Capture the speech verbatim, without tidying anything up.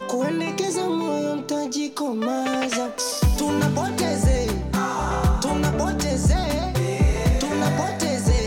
kuendekeza moyo mtajikomaza. Tunapoteze, tunapoteze, tunapoteze.